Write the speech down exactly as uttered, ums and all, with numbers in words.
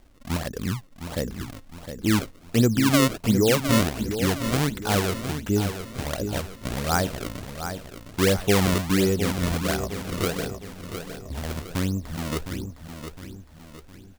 Madam, Henry, if, in obedience to your command, you think I will forgive what I have right, right, wherefore my beard and my mouth, and the king be with you.